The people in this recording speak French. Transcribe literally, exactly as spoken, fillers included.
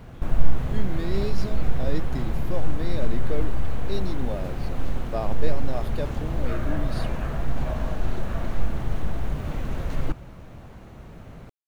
Humaise a été formé à l'école héninoise par Bernard Capron et Louis Son.